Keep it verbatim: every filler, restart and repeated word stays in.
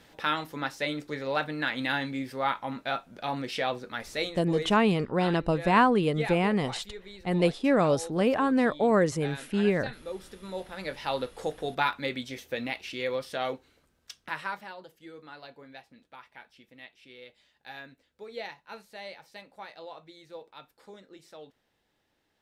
pound for my Sainsbury's, eleven ninety-nine. These were on, uh, on the shelves at my Sainsbury's. Then the giant ran up a valley and yeah, vanished, and the heroes lay on their oars in um, fear. I've sent most of them up. I think I've held a couple back, maybe just for next year or so. I have held a few of my Lego investments back actually for next year. Um, but yeah, as I say, I've sent quite a lot of these up. I've currently sold